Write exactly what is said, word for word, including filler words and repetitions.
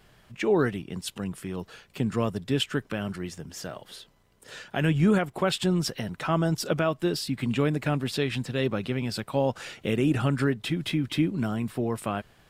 Majority in Springfield can draw the district boundaries themselves. I know you have questions and comments about this. You can join the conversation today by giving us a call at eight hundred, two two two, nine four five.